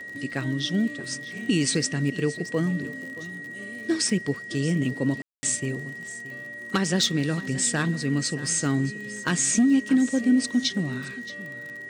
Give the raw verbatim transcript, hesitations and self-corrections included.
ficarmos juntos, e isso está me preocupando. Não sei porquê, nem como aconteceu, mas acho melhor pensarmos em uma solução. Assim é que não podemos continuar.